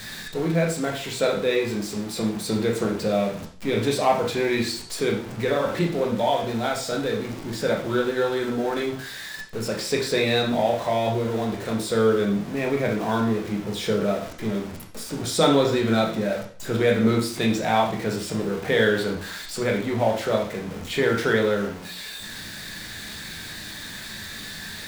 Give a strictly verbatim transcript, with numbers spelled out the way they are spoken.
So we've had some extra setup days and some some some different uh, you know just opportunities to get our people involved. I mean, last Sunday we, we set up really early in the morning. It was like six a.m. all call whoever wanted to come serve, and man, we had an army of people showed up. You know, the sun wasn't even up yet because we had to move things out because of some of the repairs, and so we had a U-Haul truck and a chair trailer. And